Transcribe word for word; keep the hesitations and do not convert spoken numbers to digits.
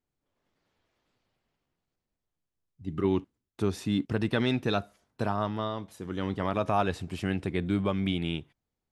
Di brutto, sì. Praticamente la trama, se vogliamo chiamarla tale, è semplicemente che due bambini